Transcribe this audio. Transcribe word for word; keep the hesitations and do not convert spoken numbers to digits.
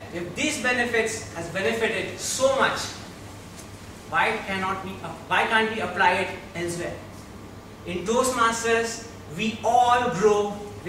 If these benefits has benefited so much, why cannot we, why can't we apply it elsewhere? In Toastmasters, we all grow